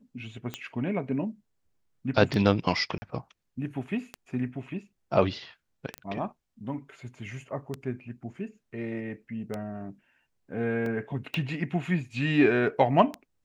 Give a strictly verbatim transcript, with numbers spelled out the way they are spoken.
Je sais pas si tu connais l'adénome. Adénome, non, je connais pas. L'hypophyse, c'est l'hypophyse. Ah oui. Ouais, voilà. Okay. Donc, c'était juste à côté de l'hypophyse. Et puis, ben, euh, quand qui dit hypophyse dit euh, hormone.